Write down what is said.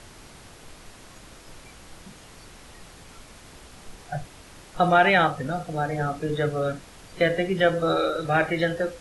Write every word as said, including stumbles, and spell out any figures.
हमारे यहाँ पे ना हमारे यहाँ पे जब कहते हैं कि जब भारतीय जनता